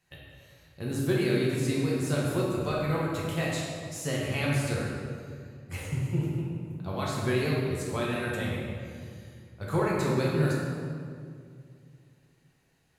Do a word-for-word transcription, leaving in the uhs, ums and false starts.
In this video, you can see Witten's son flip the bucket over to catch said hamster. I watched the video, it's quite entertaining. According to Witten,